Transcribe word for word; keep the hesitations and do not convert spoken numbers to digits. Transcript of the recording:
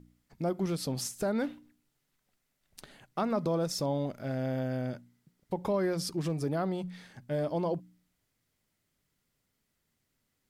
Na górze są sceny, a na dole są e, pokoje z urządzeniami. E, ono